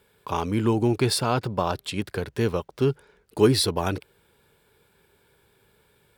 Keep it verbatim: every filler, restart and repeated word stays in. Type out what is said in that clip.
مقامی لوگوں کے ساتھ بات چیت کرتے وقت کوئی زبان